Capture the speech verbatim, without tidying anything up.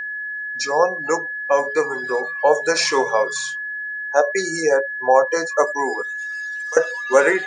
John looked out the window of the show house, happy he had mortgage approval, but worried